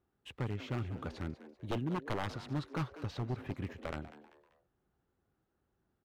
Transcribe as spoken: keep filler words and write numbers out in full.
سُہ پریشان ہیوٗ گژھان ییٚلہِ نہٕ مےٚ کلاسس منز کانہہ تصوُر فِکرِ چھُ تران۔